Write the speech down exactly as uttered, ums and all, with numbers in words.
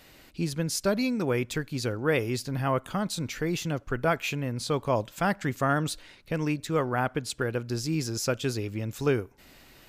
He's been studying the way turkeys are raised and how a concentration of production in so-called factory farms can lead to a rapid spread of diseases such as avian flu.